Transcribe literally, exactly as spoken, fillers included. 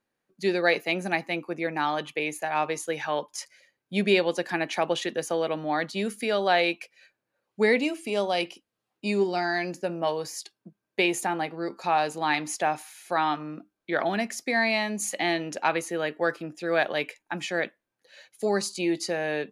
do the right things. And I think with your knowledge base, that obviously helped you be able to kind of troubleshoot this a little more. Do you feel like, where do you feel like you learned the most based on like root cause Lyme stuff from your own experience? And obviously like working through it, like I'm sure it forced you to